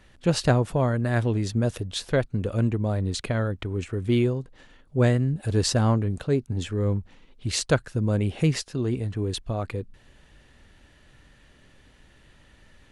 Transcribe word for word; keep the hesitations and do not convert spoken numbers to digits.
Just how far Natalie's methods threatened to undermine his character was revealed when, at a sound in Clayton's room, he stuck the money hastily into his pocket.